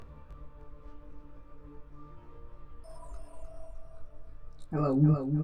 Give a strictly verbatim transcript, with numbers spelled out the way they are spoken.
Hello. Hello.